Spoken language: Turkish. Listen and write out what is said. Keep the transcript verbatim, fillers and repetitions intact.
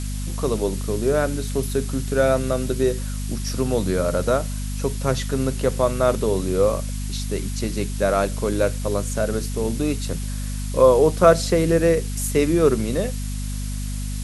çok kalabalık oluyor. Hem de sosyo-kültürel anlamda bir uçurum oluyor arada. Çok taşkınlık yapanlar da oluyor. İşte içecekler, alkoller falan serbest olduğu için. O, o tarz şeyleri seviyorum yine.